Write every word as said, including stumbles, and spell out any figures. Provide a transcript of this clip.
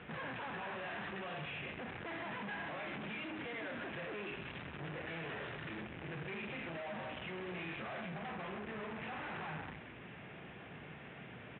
All that sludge. Alright, you didn't pair the eight with the analyst. The basic law of human nature. Are you going to run with your own car?